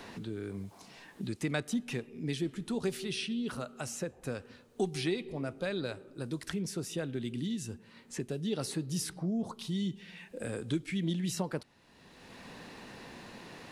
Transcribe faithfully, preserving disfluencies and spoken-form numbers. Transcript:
de, de thématiques, mais je vais plutôt réfléchir à cet objet qu'on appelle la doctrine sociale de l'Église, c'est-à-dire à ce discours qui, euh, depuis mille huit cent quatre-vingt